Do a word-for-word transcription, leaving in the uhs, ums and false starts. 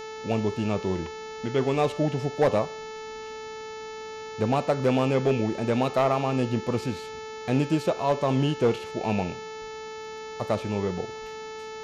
one bottinatori. Mi pego na scuto fu quota. De matak de man hebben moe en de man karama negin precies. En niet is altijd meters voor amang. Akasino webo.